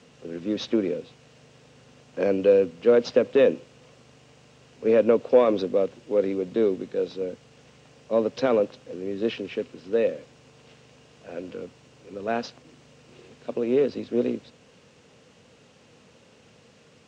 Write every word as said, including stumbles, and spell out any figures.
with Revue Studios. And uh, George stepped in. We had no qualms about what he would do because uh, all the talent and the musicianship is there. And uh, in the last couple of years, he's really